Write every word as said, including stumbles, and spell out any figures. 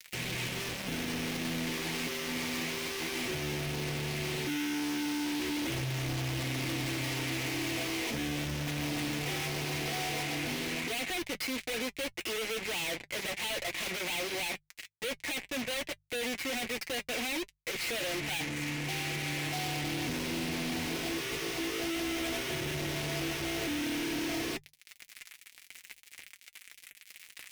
Welcome to two forty-six Eagleview Drive in the heart of Humber Valley West. This custom-built thirty-two hundred square foot home is sure to impress.